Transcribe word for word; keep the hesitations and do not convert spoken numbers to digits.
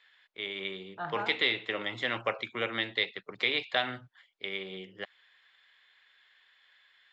Eh, ¿por qué Ajá. te, te lo menciono particularmente este? Porque ahí están eh,